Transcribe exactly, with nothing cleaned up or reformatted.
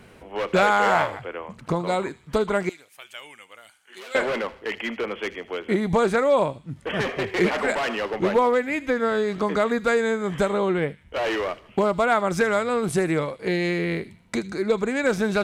Vos sabés ah, pegado, pero... Con con... Gal... Estoy tranquilo. Falta uno, pará. Eh, bueno, el quinto no sé quién puede ser. ¿Y puede ser vos? acompaño, acompaño. Y vos veniste y con Carlita ahí te revolvés. Ahí va. Bueno, pará, Marcelo, hablando en serio. Eh, ¿qué, lo primera sensación